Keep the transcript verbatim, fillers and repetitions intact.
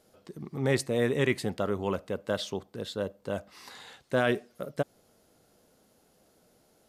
Meistä ei erikseen tarvitse huolehtia tässä suhteessa, että tämä, tämä